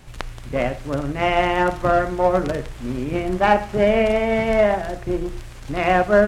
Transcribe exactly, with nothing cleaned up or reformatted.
Death will never more lift me in that city, never